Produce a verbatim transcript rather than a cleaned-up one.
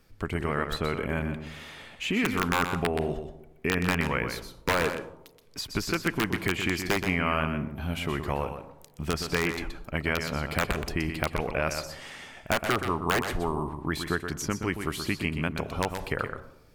particular episode, and she is remarkable in many ways, but specifically because she's taking on, how should we call it, the state, I guess, uh, capital T, capital S, after her rights were restricted simply for seeking mental health care.